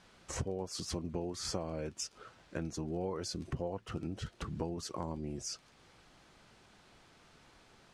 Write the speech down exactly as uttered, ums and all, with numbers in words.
forces on both sides, and the war is important to both armies.